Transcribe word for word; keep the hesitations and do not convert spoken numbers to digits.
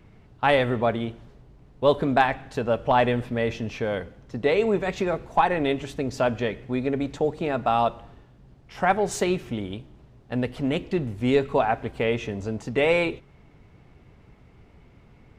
Hi everybody, welcome back to the Applied Information Show. Today we've actually got quite an interesting subject. We're going to be talking about travel safely and the connected vehicle applications. And today